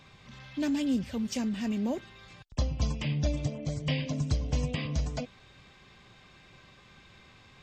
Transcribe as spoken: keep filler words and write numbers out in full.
năm hai nghìn không trăm hai mươi mốt.